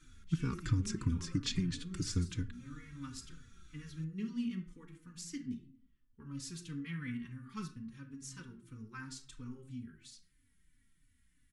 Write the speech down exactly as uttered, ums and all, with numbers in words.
Without consequence, he changed the subject. Murian Lester. It has been newly imported from Sydney, where my sister Marion and her husband have been settled for the last twelve years.